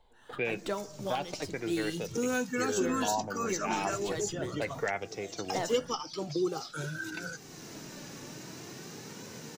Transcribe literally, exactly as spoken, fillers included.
I don't want it to be judgment. Like gravitate to